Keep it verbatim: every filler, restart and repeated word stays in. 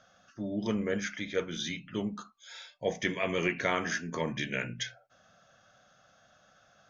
Spuren menschlicher Besiedlung auf dem amerikanischen Kontinent.